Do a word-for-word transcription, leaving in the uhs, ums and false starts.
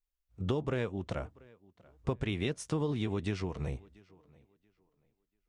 «Доброе утро», — поприветствовал его дежурный.